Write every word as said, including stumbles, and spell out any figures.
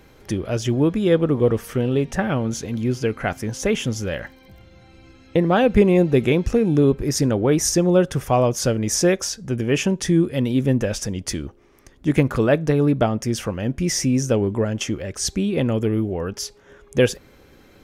do, as you will be able to go to friendly towns and use their crafting stations there. In my opinion, the gameplay loop is in a way similar to Fallout seventy-six, The Division two, and even Destiny two. You can collect daily bounties from N P Cs that will grant you X P and other rewards. There's